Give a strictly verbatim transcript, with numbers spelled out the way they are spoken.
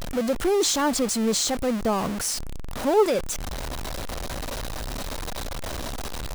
But the prince shouted to his shepherd dogs, "Hold it!"